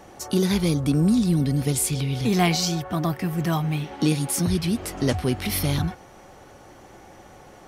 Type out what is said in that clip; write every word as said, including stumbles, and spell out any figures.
Il révèle des millions de nouvelles cellules. Il agit pendant que vous dormez. Les rides sont réduites, la peau est plus ferme.